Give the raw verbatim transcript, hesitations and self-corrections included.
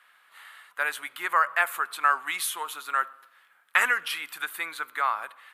That as we give our efforts and our resources and our energy to the things of God,